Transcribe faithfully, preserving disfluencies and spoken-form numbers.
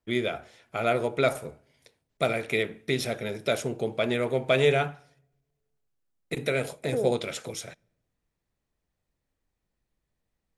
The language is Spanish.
vida a largo plazo para el que piensa que necesitas un compañero o compañera, entran en, en juego otras cosas.